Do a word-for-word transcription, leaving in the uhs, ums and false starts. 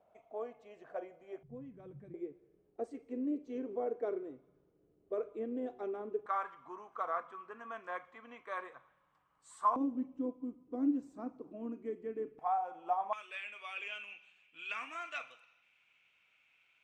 कोई चीज़ खरीदिए, कोई गल करिए, असी किन्नी चीर फाड़ करने, पर इन्ने आनंद कारज गुरु घर च हुंदे ने। मैं नैगेटिव नहीं कह रहा, सौ विचों कोई पंज सत्त होणगे जिहड़े लावां लैण वालियां नूं लावां दा